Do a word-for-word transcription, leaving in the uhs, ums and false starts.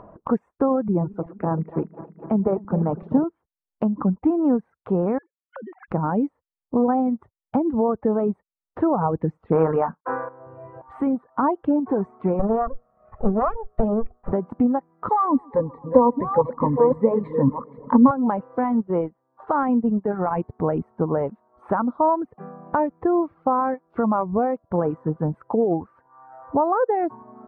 custodians of country and their connections, and continuous care for the skies, land and waterways throughout Australia. Since I came to Australia, one thing that's been a constant topic of conversation among my friends is finding the right place to live. Some homes are too far from our workplaces and schools, while others